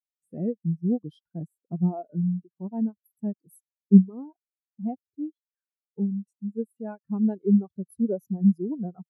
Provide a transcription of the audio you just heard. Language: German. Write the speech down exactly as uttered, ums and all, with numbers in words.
selten so gestresst, aber, ähm, die Vorweihnachtszeit ist immer heftig und dieses Jahr kam dann eben noch dazu, dass mein Sohn dann auf